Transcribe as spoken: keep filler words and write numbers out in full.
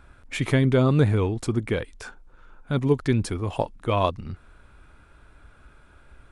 She came down the hill to the gate, and looked into the hot garden.